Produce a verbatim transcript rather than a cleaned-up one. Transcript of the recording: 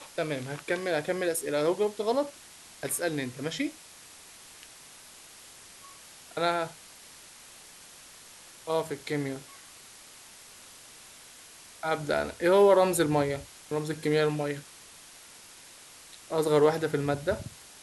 تمام، هكمل هكمل اسئله، لو جاوبت غلط هتسالني انت، ماشي؟ انا اه في الكيمياء. ابدا انا. ايه هو رمز الميه؟ رمز الكيمياء الميه. اصغر وحده في الماده.